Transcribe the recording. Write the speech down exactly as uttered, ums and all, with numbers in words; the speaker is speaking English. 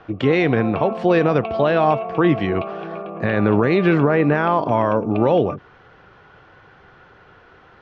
game and hopefully another playoff preview. And the Rangers right now are rolling.